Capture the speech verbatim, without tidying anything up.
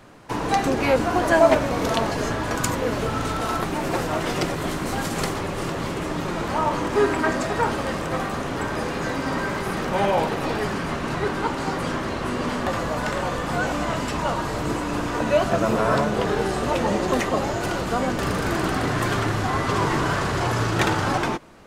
두 개 포장. 하나만.